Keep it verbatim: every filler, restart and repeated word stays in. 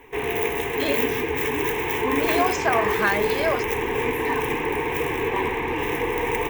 你你有小孩也有。